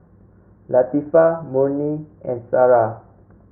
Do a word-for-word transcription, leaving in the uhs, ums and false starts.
Latifa Murni and Sarah